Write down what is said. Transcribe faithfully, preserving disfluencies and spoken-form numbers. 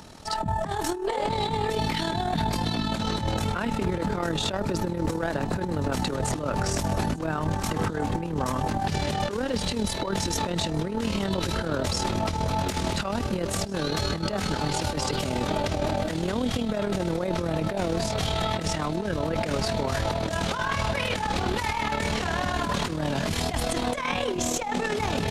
of America. I figured a car as sharp as the new Beretta couldn't live up to its looks. Well, it proved me wrong. Beretta's tuned sports suspension really handled the curves. Taut yet smooth and definitely sophisticated. And the only thing better than the way Beretta goes is how little it goes for. The heartbeat of America. Beretta. Yesterday, Chevrolet.